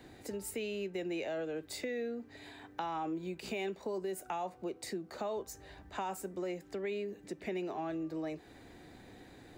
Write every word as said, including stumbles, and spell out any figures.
consistency than the other two. Um, you can pull this off with two coats, possibly three, depending on the length.